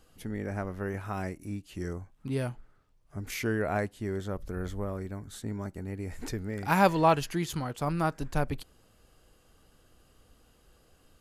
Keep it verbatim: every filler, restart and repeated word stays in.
to me to have a very high E Q. Yeah. I'm sure your I Q is up there as well. You don't seem like an idiot to me. I have a lot of street smarts. I'm not the type of